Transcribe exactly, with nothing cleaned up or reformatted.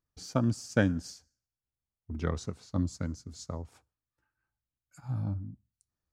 some sense of Joseph, some sense of self. Um,